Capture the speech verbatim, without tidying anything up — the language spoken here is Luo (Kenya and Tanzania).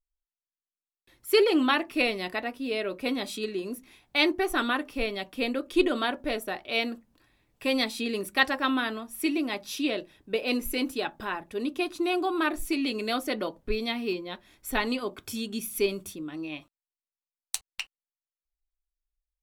Siling mar Kenya kata kiero Kenya shillings en pesa mar Kenya kendo kido mar pesa en Kenya shillings. Kata kamano siling achiel be en senti apar. To nikech nengo mar siling ne osedok piny ahinya, sani ok ti gi senti mang'eny.